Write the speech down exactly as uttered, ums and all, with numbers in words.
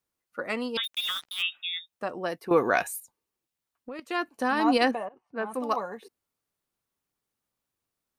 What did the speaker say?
for any that led to arrests. Which at the time, Not yes, the best. that's Not a lot. Worst.